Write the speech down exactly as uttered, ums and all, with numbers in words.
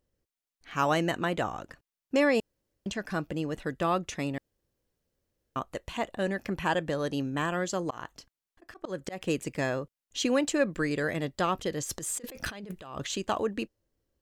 How I Met My Dog. Mary and her company with her dog trainer out that pet owner compatibility matters a lot. A couple of decades ago, she went to a breeder and adopted a specific kind of dog she thought would be